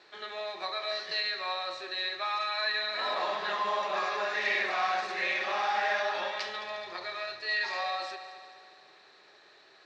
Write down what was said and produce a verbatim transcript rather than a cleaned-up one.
नमो भगवते वासुदेवाय ओम नमो भगवते वासुदेवाय ओम नमो भगवते वासु